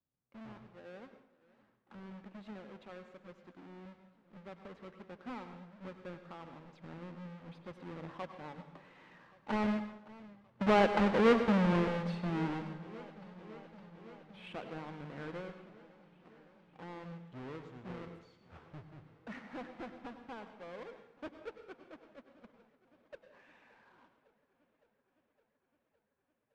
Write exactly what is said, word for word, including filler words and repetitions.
in that role, um, because, you know, H R is supposed to be the place where people come with their problems, right? And we're supposed to be able to help them. Um, but I've always been willing to shut down the narrative. Um, Yours or yours? Both.